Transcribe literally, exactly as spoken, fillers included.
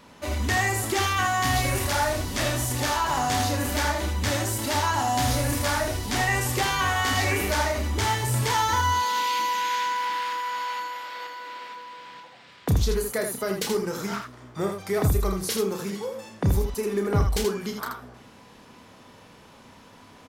Chez le Sky c'est pas une connerie, mon cœur c'est comme une sonnerie, nouveauté mais mélancolique.